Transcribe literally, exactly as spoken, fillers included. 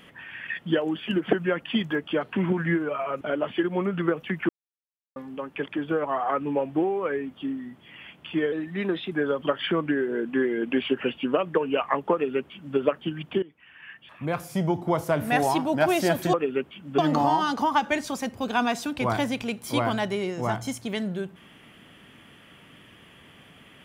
Il y a aussi le Febia Kid qui a toujours lieu à la cérémonie d'ouverture dans quelques heures à Noumambo et qui, qui est l'une aussi des attractions de, de, de ce festival. Donc il y a encore des, des activités. Merci beaucoup à Salfo. Merci beaucoup hein. Merci et surtout un grand, un grand rappel sur cette programmation qui est ouais. très éclectique. Ouais. On a des ouais. artistes qui viennent de